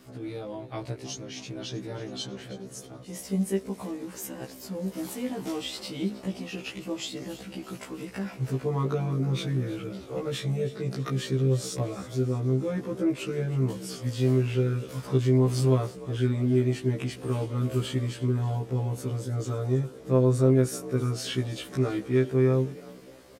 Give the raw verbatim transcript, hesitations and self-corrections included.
decyduje o autentyczności naszej wiary i naszego świadectwa. Jest więcej pokoju w sercu, więcej radości, takiej życzliwości dla drugiego człowieka. To pomaga naszej wierze. Ona się nie tli, tylko się rozpala. Wzywamy Go i potem czujemy moc. Widzimy, że odchodzimy od zła. Jeżeli mieliśmy jakiś problem, prosiliśmy o pomoc, o rozwiązanie, to zamiast teraz siedzieć w knajpie, to ja